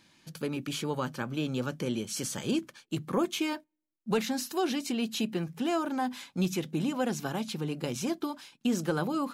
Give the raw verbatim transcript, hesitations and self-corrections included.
жертвами пищевого отравления в отеле «Сисаид» и прочее, большинство жителей Чиппинг-Клеорна нетерпеливо разворачивали газету и с головой уходили